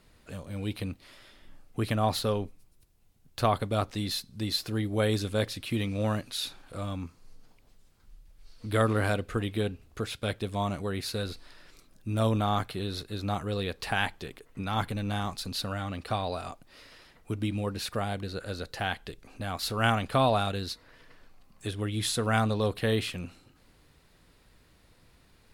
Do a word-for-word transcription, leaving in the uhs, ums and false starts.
and we can we can also talk about these these three ways of executing warrants. Um, Girdler had a pretty good perspective on it, where he says no knock is is not really a tactic. Knock and announce and surround and call out would be more described as a, as a tactic. Now, surround and call out is is where you surround the location